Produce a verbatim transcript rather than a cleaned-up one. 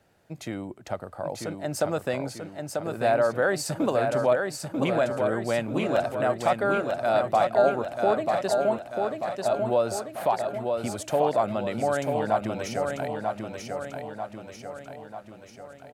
to Tucker Carlson, to and some Tucker of the things Carlson, and some of the that things are very similar to what we went through when we left. Now, Tucker, uh, by all reporting at this point, uh, was fired. He was told on Monday morning, "You're not doing the show tonight. You're not doing the show tonight. You're not doing the show tonight. You're not doing the show tonight."